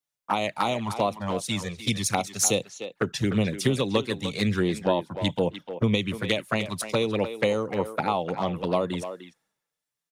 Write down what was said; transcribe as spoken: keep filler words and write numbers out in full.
I, I almost lost my whole season. He just has to sit for two minutes. Here's a look at the injury as well for people who maybe forget. Frank, let's play a little fair or foul on Velarde's